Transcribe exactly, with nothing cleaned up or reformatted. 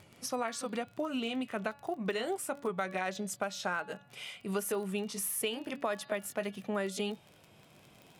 Vamos falar sobre a polêmica da cobrança por bagagem despachada. E você, ouvinte, sempre pode participar aqui com a gente